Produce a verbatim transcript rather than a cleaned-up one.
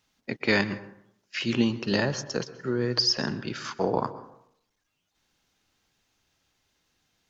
Again, feeling less desperate than before.